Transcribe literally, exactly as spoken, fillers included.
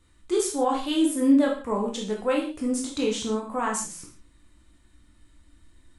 This war hastened the approach of the great constitutional crisis.